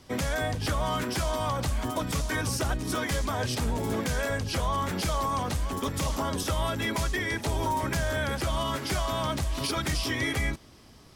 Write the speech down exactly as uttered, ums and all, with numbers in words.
جان جان با تو دل صد تای مجنونه جان جان دو تا همزادیم و دیوونه جان جان شدی شیرین